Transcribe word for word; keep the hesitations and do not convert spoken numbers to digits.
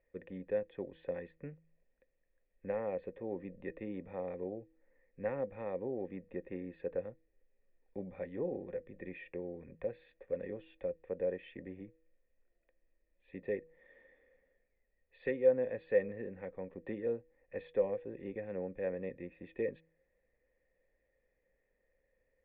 Bhagavad Gita to seksten. Na asato vidyate bhavo, na bhavo vidyate sata, ubhayor api drishtontas tvanayostatvadarshibhi. Citat. Seerne af sandheden har konkluderet, at stoffet ikke har nogen permanent eksistens.